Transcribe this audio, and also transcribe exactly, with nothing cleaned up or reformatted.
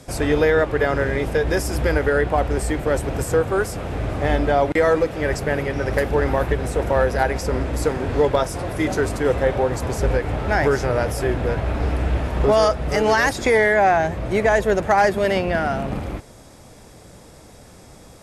So you layer up or down underneath it. This has been a very popular suit for us with the surfers, and uh, we are looking at expanding it into the kiteboarding market insofar as adding some some robust features to a kiteboarding specific nice. version of that suit. But well, are, and last year uh, you guys were the prize winning um,